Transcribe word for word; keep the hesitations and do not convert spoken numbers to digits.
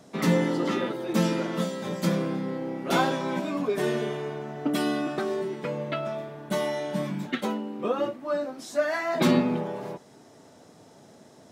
So she had to think about it. Riding with the wind. But when I'm sad,